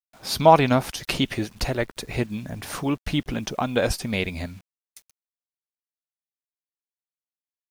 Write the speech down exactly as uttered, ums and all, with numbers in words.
Smart enough to keep his intellect hidden and fool people into underestimating him.